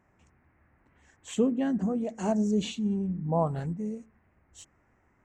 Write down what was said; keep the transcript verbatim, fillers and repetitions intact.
سوگندهای ارزشی مانند